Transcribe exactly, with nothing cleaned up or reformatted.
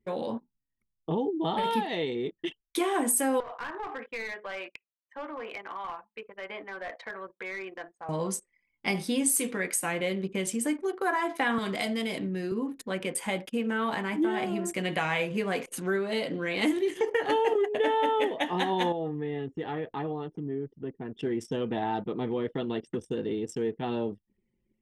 role. Oh Like, my. yeah, so I'm over here like totally in awe because I didn't know that turtles buried themselves. And he's super excited because he's like, look what I found. And then it moved, like its head came out, and I thought he was No. gonna die. He like threw it and ran. Oh no. Oh man. See, I, I want to move to the country so bad, but my boyfriend likes the city, so we kind of